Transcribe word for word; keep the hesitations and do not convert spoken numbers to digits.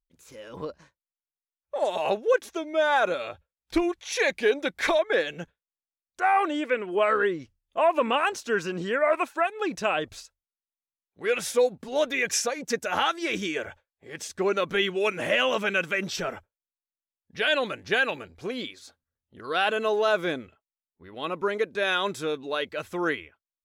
Two. Oh, what's the matter? Too chicken to come in? Don't even worry. All the monsters in here are the friendly types. We're so bloody excited to have you here. It's gonna be one hell of an adventure. Gentlemen, gentlemen, please. You're at an eleven. We want to bring it down to like a three.